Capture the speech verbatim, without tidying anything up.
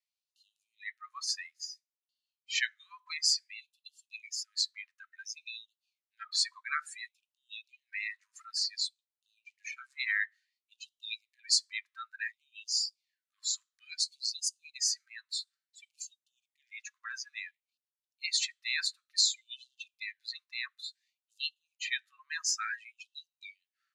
que eu vou ler para vocês. Chegou ao conhecimento da Federação Espírita Brasileira uma psicografia atribuída ao médium Francisco Cândido Xavier, editada pelo espírito André Luiz, aos supostos esclarecimentos sobre o futuro político brasileiro. Este texto, que se usa de tempos em tempos, vem com o título Mensagem de Doutor,